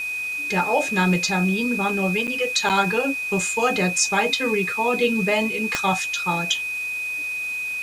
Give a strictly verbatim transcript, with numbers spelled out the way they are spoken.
Der Aufnahmetermin war nur wenige Tage, bevor der zweite Recording Ban in Kraft trat.